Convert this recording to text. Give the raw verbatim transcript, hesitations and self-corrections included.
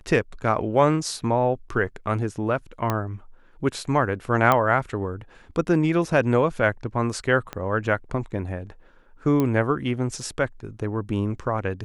Tip got one small prick on his left arm, which smarted for an hour afterward, but the needles had no effect upon the Scarecrow or Jack Pumpkinhead, who never even suspected they were being prodded.